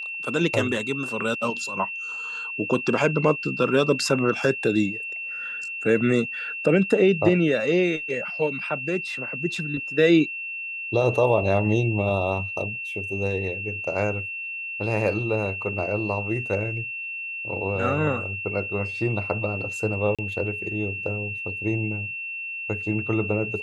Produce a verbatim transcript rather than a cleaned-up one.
فده اللي كان ايوه بيعجبني في الرياضه قوي بصراحه. وكنت بحب مادة الرياضه بسبب الحته دي، فاهمني؟ طب انت ايه آه. الدنيا ايه، حو- ما حبيتش ما حبيتش في الابتدائي؟ لا طبعا يا عم، مين ما حبش ابتدائي يعني؟ انت عارف العيال كنا عيال عبيطة يعني، اه. وكنا ماشيين نحب على نفسنا بقى ومش عارف ايه وبتاع، وفاكرين فاكرين كل البنات